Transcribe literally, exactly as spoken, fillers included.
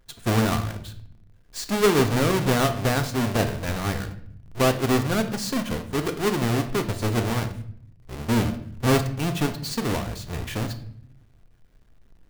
Four knives. Steel is no doubt vastly better than iron, but it is not essential for the ordinary purposes of life. Indeed, most ancient civilized nations